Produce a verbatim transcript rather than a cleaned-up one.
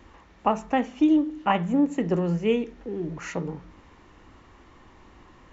поставь фильм одиннадцать друзей оушена